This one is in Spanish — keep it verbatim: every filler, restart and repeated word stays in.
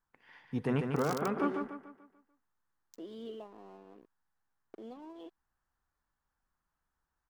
¿Y tenéis pruebas pronto? Sí, la... No,